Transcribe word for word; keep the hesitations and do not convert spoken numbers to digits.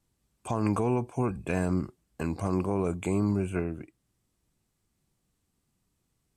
Pongola Port Dam and Pongola Game Reserve